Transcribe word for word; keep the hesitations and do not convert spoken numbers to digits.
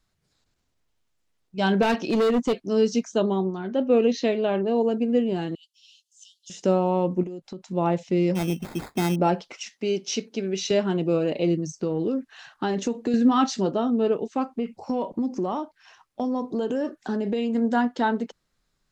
Yani belki ileri teknolojik zamanlarda böyle şeyler de olabilir yani. İşte Bluetooth, Wi-Fi hani bildikten belki küçük bir çip gibi bir şey hani böyle elimizde olur. Hani çok gözümü açmadan böyle ufak bir komutla o notları hani beynimden kendi